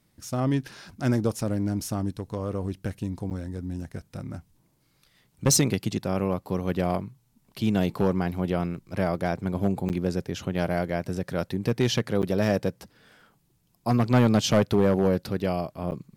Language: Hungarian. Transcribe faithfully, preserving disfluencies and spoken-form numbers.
számít. Ennek dacára én nem számítok arra, hogy Peking komoly engedményeket tenne. Beszéljünk egy kicsit arról akkor, hogy a kínai kormány hogyan reagált, meg a hongkongi vezetés hogyan reagált ezekre a tüntetésekre. Ugye lehetett, annak nagyon nagy sajtója volt, hogy a, a